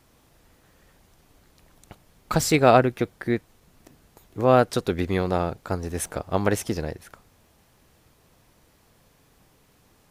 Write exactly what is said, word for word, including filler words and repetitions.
歌詞がある曲はちょっと微妙な感じですか？あんまり好きじゃないですか？